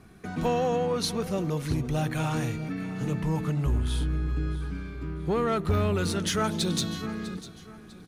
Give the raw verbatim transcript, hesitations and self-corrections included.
Pose with a lovely black eye and a broken nose, where a girl is attracted